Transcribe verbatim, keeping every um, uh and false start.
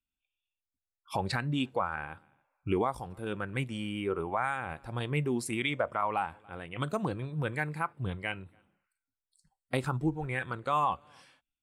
ของฉันดีกว่าหรือว่าของเธอมันไม่ดีหรือว่าทำไมไม่ดูซีรีส์แบบเราล่ะอะไรเงี้ยมันก็เหมือนเหมือนกันครับเหมือนกันไอ้คำพูดพวกนี้มันก็